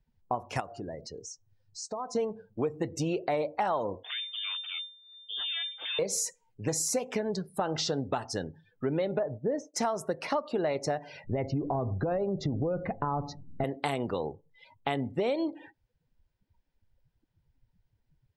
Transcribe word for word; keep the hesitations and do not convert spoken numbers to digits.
of calculators, starting with the D A L. S, the second function button. Remember, this tells the calculator that you are going to work out an angle. And then